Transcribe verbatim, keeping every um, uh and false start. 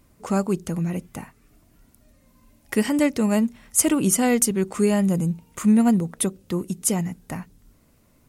구하고 있다고 말했다. 그 한 달 동안 새로 이사할 집을 구해야 한다는 분명한 목적도 잊지 않았다.